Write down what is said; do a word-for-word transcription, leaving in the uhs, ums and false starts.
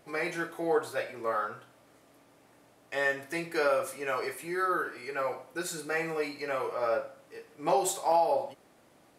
major chords that you learned, and think of, you know, if you're, you know, this is mainly, you know, uh, most all